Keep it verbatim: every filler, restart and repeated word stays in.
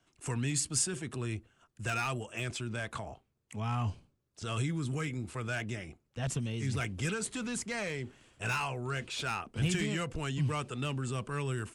for me specifically, that I will answer that call. Wow. So he was waiting for that game. That's amazing. He was like, get us to this game, and I'll wreck shop. And he to did. your point, you brought the numbers up earlier.